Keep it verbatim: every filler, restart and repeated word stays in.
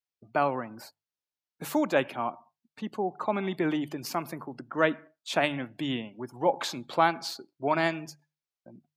the bell rings. Before Descartes, people commonly believed in something called the great chain of being, with rocks and plants at one end, and